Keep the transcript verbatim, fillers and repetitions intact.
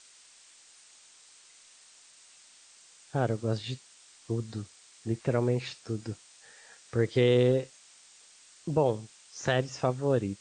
Cara, eu gosto de tudo, literalmente tudo. Porque, bom, séries favoritas.